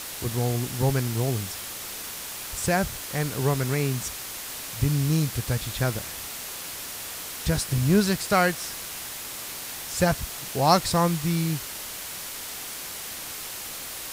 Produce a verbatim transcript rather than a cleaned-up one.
with Roman and Rollins. Seth and Roman Reigns didn't need to touch each other. Just the music starts. Seth walks on the